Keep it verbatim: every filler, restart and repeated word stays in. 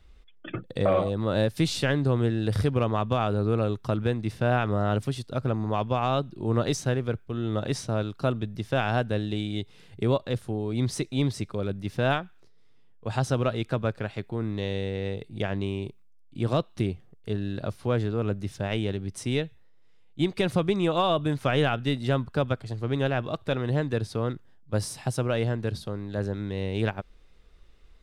آه. فيش عندهم الخبرة مع بعض هذول القلبين دفاع، ما عرفوش يتأقلموا مع بعض، وناقصها ليفربول ناقصها القلب الدفاع هذا اللي يوقف ويمسك يمسك ولا الدفاع. وحسب رأيي كبك رح يكون يعني يغطي الأفواج هذول الدفاعية اللي بتصير. يمكن فابينيو اه بينفع يلعب جنب كبك عشان فابينيو لعب أكتر من هندرسون، بس حسب رأيي هندرسون لازم يلعب